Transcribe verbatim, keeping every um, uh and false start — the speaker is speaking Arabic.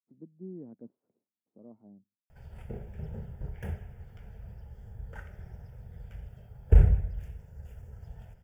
بدي هكسل بصراحة يعني.